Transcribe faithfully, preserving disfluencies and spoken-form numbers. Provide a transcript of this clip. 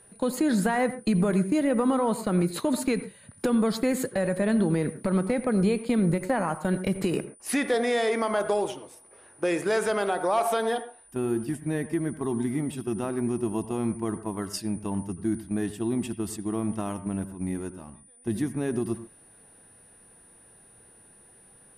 Kosir Zaev i bëri thirrje B M R O-së Mickovskit të mbështesë referendumin. Për më tepër ndjekim deklaratën e tij. Site nije imame должност da izlezeme na glasanje. Të gjithë ne kemi për obligim që të dalim dhe të votojmë për pavarësinë tonë të dytë, me qëllim që të sigurojmë të ardhmen e fëmijëve tanë. Të gjithë ne do të